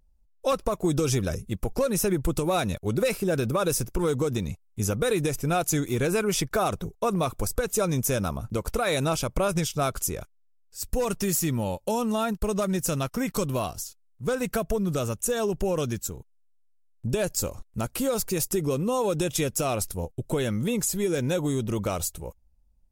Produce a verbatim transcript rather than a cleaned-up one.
Otpakuj doživljaj i pokloni sebi putovanje u dve hiljade dvadeset prve. godini. Izaberi destinaciju i rezerviši kartu odmah po specijalnim cenama dok traje naša praznična akcija. Sportissimo, online prodavnica na klik od vas. Velika ponuda za celu porodicu. Deco, na kiosk je stiglo novo dečije carstvo u kojem Wings vile neguju drugarstvo.